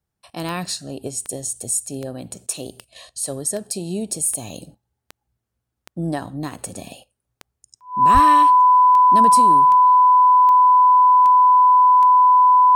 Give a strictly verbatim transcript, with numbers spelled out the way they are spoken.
And actually, it's just to steal and to take. So it's up to you to say, no, not today. Bye. Number two.